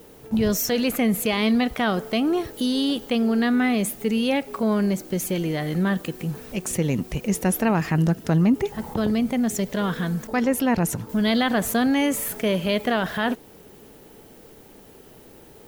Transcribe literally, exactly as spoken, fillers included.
Yo soy licenciada en Mercadotecnia y tengo una maestría con especialidad en marketing. Excelente. ¿Estás trabajando actualmente? Actualmente no estoy trabajando. ¿Cuál es la razón? Una de las razones que dejé de trabajar